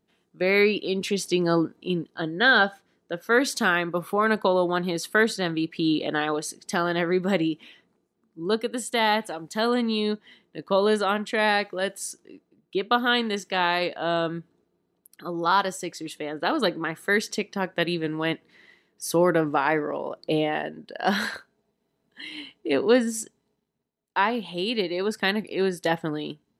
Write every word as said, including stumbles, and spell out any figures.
Very interesting enough, the first time before Nikola won his first M V P, and I was telling everybody, look at the stats. I'm telling you, Nikola's on track. Let's get behind this guy. Um, a lot of Sixers fans. That was like my first TikTok that even went sort of viral, and uh, it was, I hated it. It was kind of, it was definitely